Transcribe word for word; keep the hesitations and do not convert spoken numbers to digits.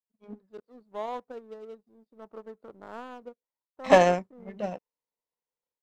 Jesus volta e aí a gente não aproveitou nada. Então, É, assim, verdade.